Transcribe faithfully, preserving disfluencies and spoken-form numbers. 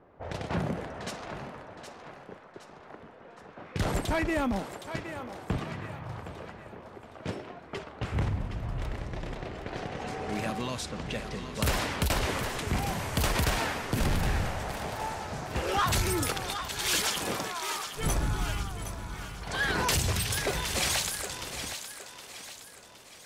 Tie the ammo! Tie the ammo! We have lost objective Butter.